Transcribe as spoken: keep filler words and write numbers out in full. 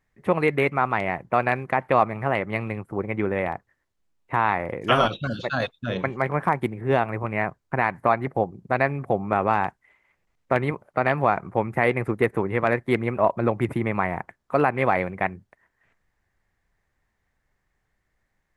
ช่วงเรดเดทมาใหม่อ่ะตอนนั้นการ์ดจอมยังเท่าไหร่มันยังหนึ่งศูนย์กันอยู่เลยอ่ะใช่แล้อ่าวแบบใช่มันใช่ใช่มันมันค่อนข้างกินเครื่องเลยพวกเนี้ยขนาดตอนที่ผมตอนนั้นผมแบบว่าตอนนี้ตอนนั้นผมอะผมใช้หนึ่งศูนย์เจ็ดศูนย์ใช่ไหมแล้วเกมนี้มันออกมันลงพีซีใหม่ๆอ่ะก็รันไม่ไหวเหมือนกัน